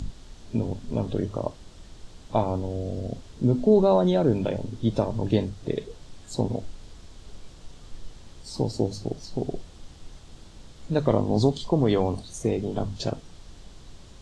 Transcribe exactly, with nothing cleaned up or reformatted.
の、なんというか、あの、向こう側にあるんだよね、ギターの弦って。その、そうそうそうそう。だから覗き込むような姿勢になっちゃ